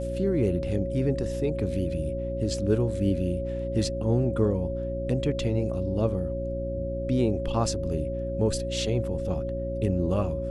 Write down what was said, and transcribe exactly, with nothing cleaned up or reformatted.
infuriated him even to think of Vivi, his little Vivi, his own girl, entertaining a lover, being possibly, most shameful thought, in love.